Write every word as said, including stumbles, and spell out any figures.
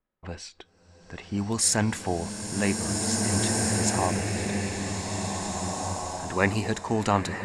harvest, that he will send forth laborers into his harvest. And when he had called unto him